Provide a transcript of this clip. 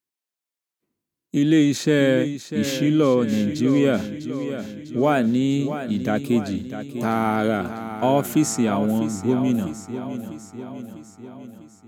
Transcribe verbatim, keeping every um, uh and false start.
Ilé-iṣẹ́ ìṣílọ̀ Nàìjíríà wà ní ìdàkejì tààrà ọ́fíìsì àwọn gómìnà.